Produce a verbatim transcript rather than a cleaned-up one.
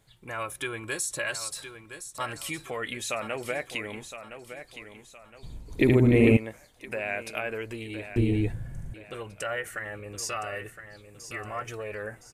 Now, if doing this test, doing this test on the Q port you saw no vacuum, you saw no vacuum, it would mean that either the the little diaphragm inside your modulator